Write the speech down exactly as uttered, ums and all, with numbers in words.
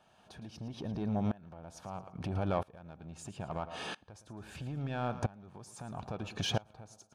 Natürlich nicht in den Momenten, weil das war die Hölle auf Erden, da bin ich sicher, aber dass du viel mehr dein Bewusstsein auch dadurch geschärft hast,